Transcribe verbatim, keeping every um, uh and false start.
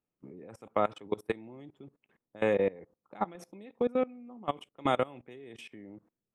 Essa parte eu gostei muito. Eh, ah, mas comi coisa normal, tipo camarão, peixe,